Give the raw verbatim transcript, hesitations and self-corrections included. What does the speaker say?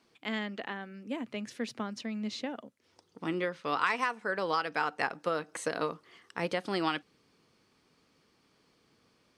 And um, yeah, thanks for sponsoring the show. Wonderful. I have heard a lot about that book, so I definitely want to